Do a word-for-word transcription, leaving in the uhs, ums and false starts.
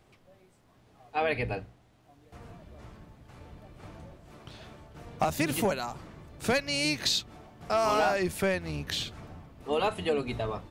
A ver qué tal. Azir fuera. Fénix. Ay, Fénix. Olaf yo lo quitaba.